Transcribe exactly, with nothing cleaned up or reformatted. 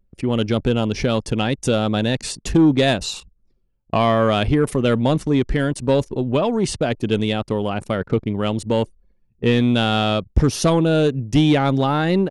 if you want to jump in on the show tonight. Uh, my next two guests are uh, here for their monthly appearance, both well-respected in the outdoor live fire cooking realms, both in uh, Persona D Online